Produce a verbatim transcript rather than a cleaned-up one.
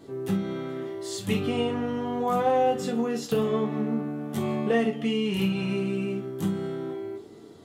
Speaking words of wisdom, let it be.